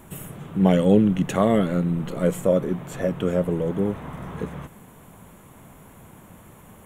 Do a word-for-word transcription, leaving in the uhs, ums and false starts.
my own guitar, and I thought it had to have a logo. It